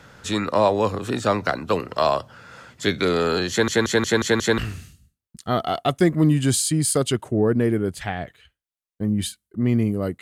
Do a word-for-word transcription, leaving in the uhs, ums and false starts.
心啊，我很非常感动啊。这个先先先先先先。I I think when you just see such a coordinated attack, and you meaning like